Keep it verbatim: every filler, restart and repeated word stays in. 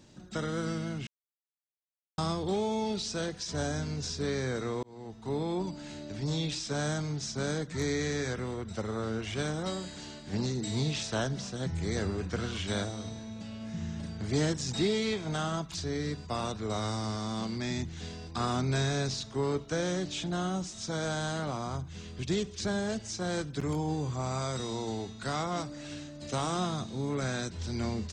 A úsek jsem si ruku, v níž jsem sekyru držel, v níž jsem sekyru držel. Věc divná připadla mi a neskutečná zcela, vždyť přece druhá ruka, ta uletnut